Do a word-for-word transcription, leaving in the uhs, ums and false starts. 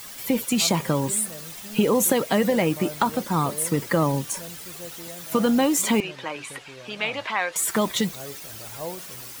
fifty shekels. He also overlaid the upper parts with gold. For the most holy place, he made a pair of sculptured